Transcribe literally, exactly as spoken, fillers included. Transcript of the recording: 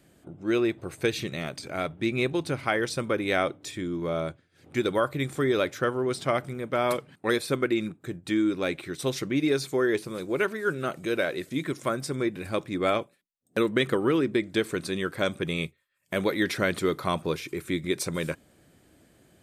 really proficient at. Uh, being able to hire somebody out to uh, do the marketing for you, like Trevor was talking about, or if somebody could do like your social medias for you or something, whatever you're not good at, if you could find somebody to help you out, it'll make a really big difference in your company and what you're trying to accomplish if you get somebody to